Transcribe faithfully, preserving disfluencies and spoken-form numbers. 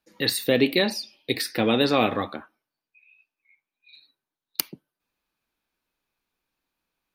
esfèriques excavades a la roca.